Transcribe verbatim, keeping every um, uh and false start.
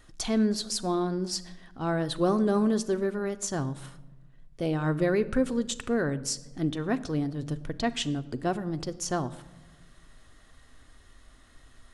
Thames swans are as well known as the river itself. They are very privileged birds and directly under the protection of the government itself.